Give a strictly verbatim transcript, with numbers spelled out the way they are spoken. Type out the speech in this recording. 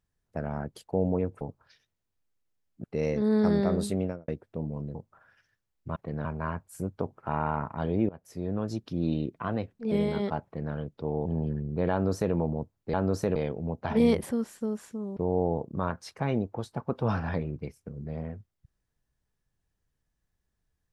たら気候もよくて、多分楽しみながら行くと思うんだけど、待ってな、夏とか、あるいは梅雨の時期、雨降ってる中ってなると、うん、で、ランドセルも持って、ランドセルで重たいね、そうそうそう。と、まあ、近いに越したことはないですよね。